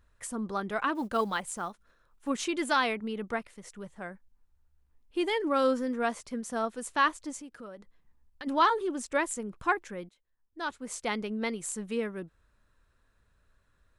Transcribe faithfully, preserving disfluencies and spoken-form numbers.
some blunder, I will go myself, for she desired me to breakfast with her." He then rose and dressed himself as fast as he could, and while he was dressing, Partridge, notwithstanding many severe rebukes,